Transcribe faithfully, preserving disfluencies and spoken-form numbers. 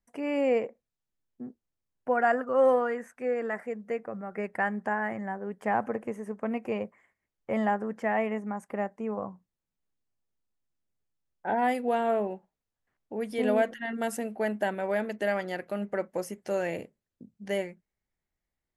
que por algo es que la gente como que canta en la ducha, porque se supone que en la ducha eres más creativo. Ay, wow. Oye, lo voy a Sí, tener más en cuenta. Me voy a meter a bañar con propósito de, de